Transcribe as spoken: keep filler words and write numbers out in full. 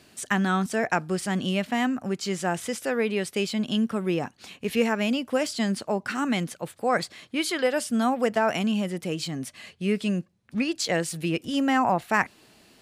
announcer at Busan E F M, which is a sister radio station in Korea. If you have any questions or comments, of course, you should let us know without any hesitations. You can reach us via email or fax